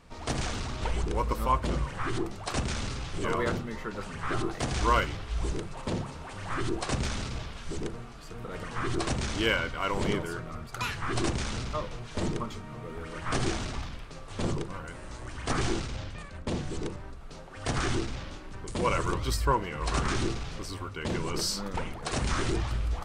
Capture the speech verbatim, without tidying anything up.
What the fuck? Yeah. Oh, we have to make sure it doesn't die. Right. Except that I don't. Yeah, I don't either. Oh, punch him. Alright. Whatever, just throw me over. This is ridiculous.